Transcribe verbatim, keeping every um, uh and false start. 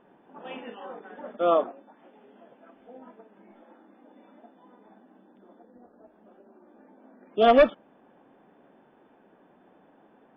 Um. Yeah, let's